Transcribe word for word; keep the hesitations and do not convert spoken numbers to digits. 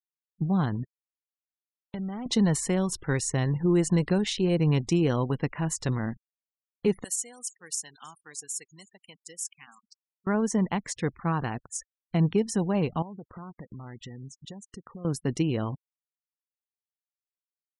one. Imagine a salesperson who is negotiating a deal with a customer. If the salesperson offers a significant discount, throws in extra products, and gives away all the profit margins just to close the deal,